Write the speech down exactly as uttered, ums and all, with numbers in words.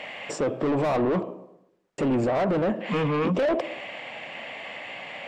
pelo valor utilizado, né? Uhum. E tem